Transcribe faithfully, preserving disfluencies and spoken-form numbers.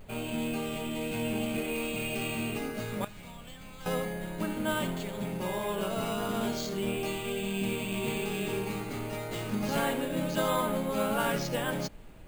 Why fall in love when I can fall asleep? Time moves on while I stand